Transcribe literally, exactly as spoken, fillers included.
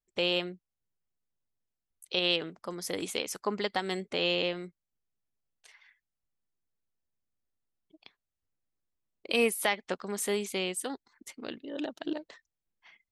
de, eh, ¿cómo se dice eso? Completamente, exacto, ¿cómo se dice eso? Se me olvidó la palabra.